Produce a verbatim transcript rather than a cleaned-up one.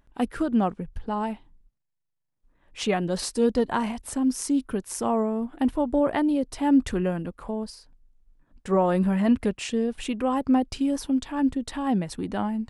I could not reply. She understood that I had some secret sorrow, and forbore any attempt to learn the cause. Drawing her handkerchief, she dried my tears from time to time as we dined.